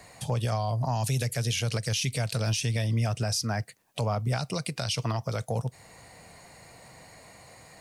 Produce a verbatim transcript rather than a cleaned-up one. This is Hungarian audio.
hogy a, a védekezés esetleges sikertelenségei miatt lesznek további átalakítások, hanem akkor ez a korrupció.